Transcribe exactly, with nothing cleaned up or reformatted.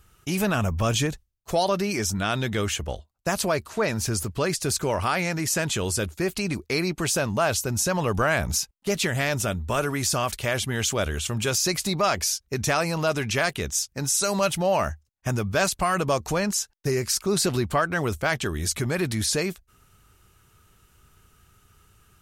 Even on a budget, quality is non-negotiable. That's why Quince is the place to score high-end essentials at fifty to eighty percent less than similar brands. Get your hands on buttery soft cashmere sweaters from just sixty bucks, Italian leather jackets, and so much more. And the best part about Quince, they exclusively partner with factories committed to safe,